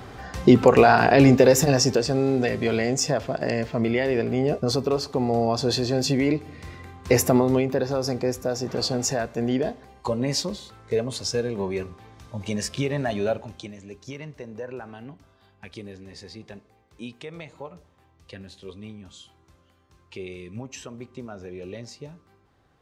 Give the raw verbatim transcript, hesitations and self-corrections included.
y por la, el interés en la situación de violencia fa, eh, familiar y del niño, nosotros como asociación civil estamos muy interesados en que esta situación sea atendida. Con esos queremos hacer el gobierno, con quienes quieren ayudar, con quienes le quieren tender la mano a quienes necesitan. Y qué mejor que a nuestros niños, que muchos son víctimas de violencia